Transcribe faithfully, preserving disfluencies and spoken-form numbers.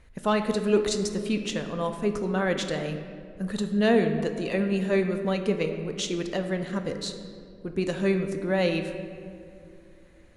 If I could have looked into the future on our fatal marriage day, and could have known that the only home of my giving which she would ever inhabit would be the home of the grave,